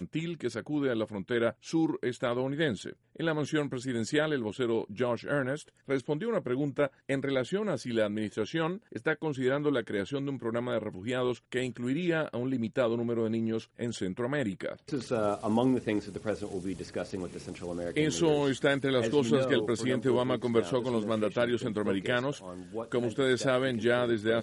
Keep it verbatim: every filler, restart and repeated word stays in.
que sacude a la frontera sur estadounidense. En la mansión presidencial, el vocero Josh Earnest respondió a una pregunta en relación a si la administración está considerando la creación de un programa de refugiados que incluiría a un limitado número de niños en Centroamérica. Eso está entre las cosas que el presidente Obama conversó con los mandatarios centroamericanos. Como ustedes saben, ya desde hace